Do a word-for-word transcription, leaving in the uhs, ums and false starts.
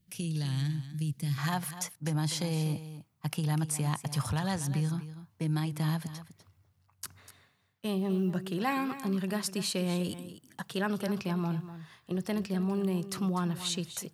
קהילה, והתאהבת במה שהקהילה מציעה. את יכולה להסביר במה התאהבת? בקהילה אני הרגשתי שהקהילה נותנת לי המון. היא נותנת לי המון תמורה נפשית.